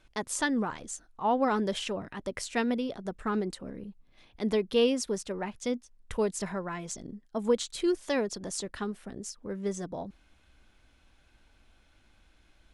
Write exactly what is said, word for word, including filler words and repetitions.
At sunrise, all were on the shore at the extremity of the promontory, and their gaze was directed towards the horizon, of which two-thirds of the circumference were visible.